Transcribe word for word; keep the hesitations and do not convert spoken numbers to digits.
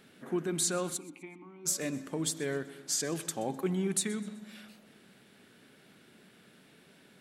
record themselves on cameras and post their self-talk on YouTube.